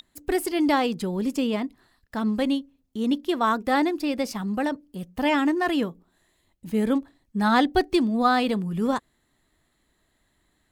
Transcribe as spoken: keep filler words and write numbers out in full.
പ്രസിഡന്റായി ജോലി ചെയ്യാൻ കമ്പനി എനിക്ക് വാഗ്ദാനം ചെയ്ത ശമ്പളം എത്രയാണെന്നറിയോ? വെറും നാൽപ്പത്തിമൂവായിരം ഉലുവ.